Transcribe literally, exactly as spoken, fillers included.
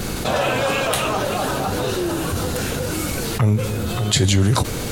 من چجوری